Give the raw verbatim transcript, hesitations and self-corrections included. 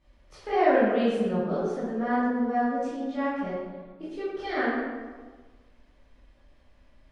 "It's fair and reasonable," said the man in the velveteen jacket, "if you can."